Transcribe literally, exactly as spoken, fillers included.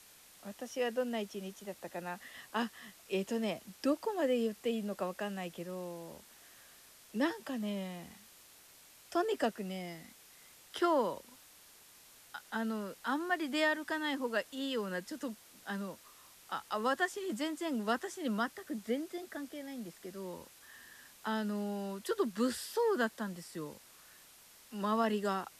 私はどんな一日だったかな。あ、えっとね、どこまで言っていいのかわかんないけど、なんかね、とにかくね、今日、ああの、あんまり出歩かない方がいいような、ちょっと、あの、あ、あ私に全然、私に全く全然関係ないんですけど、あの、ちょっと物騒だったんですよ。周りが。